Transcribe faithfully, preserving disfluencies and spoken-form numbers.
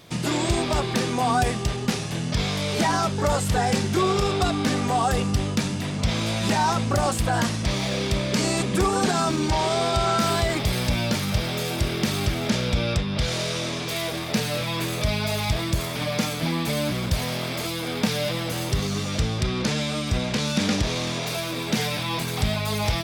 Иду по прямой, я просто иду по прямой, я просто иду домой.